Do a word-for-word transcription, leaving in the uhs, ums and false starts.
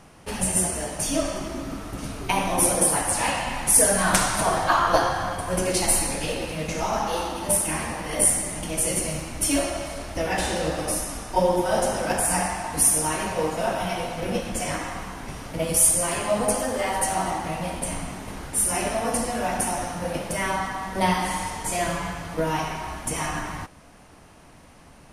because of the tilt and also the flex, right? So now for the outlet, vertical chest figure eight, we're going to draw it in the sky like this. Okay, so it's going to tilt, the right shoulder goes over to the right side, you slide it over and then you bring it down. And then you slide it over to the left top and bring it down. Slide it over to the right top and bring it down, left, down, right, down.